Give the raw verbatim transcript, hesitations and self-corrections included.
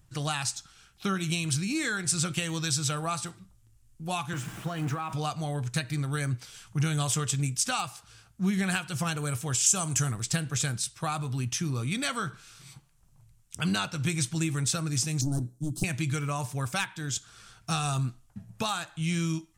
the last thirty games of the year and says, okay, well, this is our roster. Walker's playing drop a lot more. We're protecting the rim. We're doing all sorts of neat stuff. We're going to have to find a way to force some turnovers. ten percent is probably too low. You never, I'm not the biggest believer in some of these things. And you can't be good at all four factors. Um, but you